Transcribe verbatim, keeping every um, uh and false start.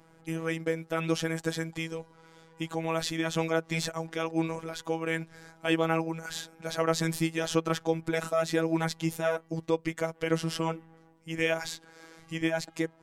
y reinventándose en este sentido. Y como las ideas son gratis, aunque algunos las cobren, ahí van algunas. Las habrá sencillas, otras complejas y algunas quizá utópicas, pero eso son ideas, ideas que